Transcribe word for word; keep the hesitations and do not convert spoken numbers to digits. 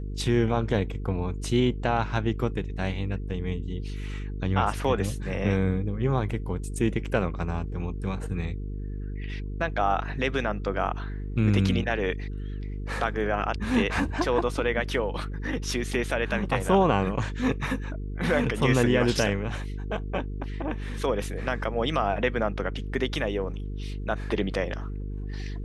中盤くらい結構もうチーターはびこってて大変だったイメージありますけど。あ、そうですね。うん、でも今は結構落ち着いてきたのかなって思ってますね。なんかレブナントが無敵になるバグがあって、うん、ちょうどそれが今日修正されたみたいな。あ、そうなのなんかニュース見ました。そんなリアルタイムそうですね。なんかもう今レブナントがピックできないようになってるみたいな